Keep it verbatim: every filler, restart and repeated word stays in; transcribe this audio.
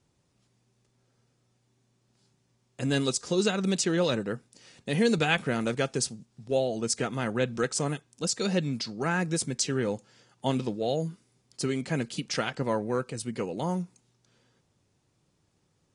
And then let's close out of the material editor. Now here in the background, I've got this wall that's got my red bricks on it. Let's go ahead and drag this material onto the wall so we can kind of keep track of our work as we go along.